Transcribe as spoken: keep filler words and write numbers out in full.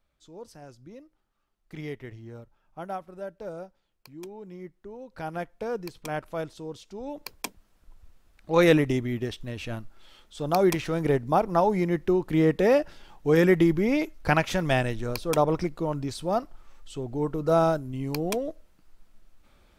source has been created here. And after that uh, you need to connect uh, this flat file source to O L E D B destination. So now it is showing red mark. Now you need to create a O L E D B connection manager. So double click on this one. So go to the new